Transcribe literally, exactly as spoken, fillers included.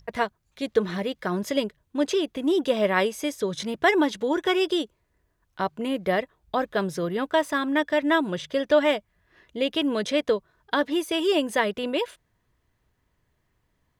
था कि तुम्हारी काउंसलिंग मुझे इतनी गहराई से सोचने पर मजबूर करेगी। अपने डर और कमजोरियों का सामना करना मुश्किल तो है, लेकिन मुझे तो अभी से ही एंग्ज़ायटी में